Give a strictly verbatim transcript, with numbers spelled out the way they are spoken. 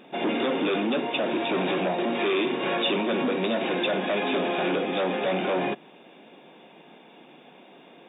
Cung cấp lớn nhất cho thị trường dầu mỏ quốc tế, chiếm gần bảy mươi lăm phần trăm tăng trưởng sản lượng dầu toàn cầu.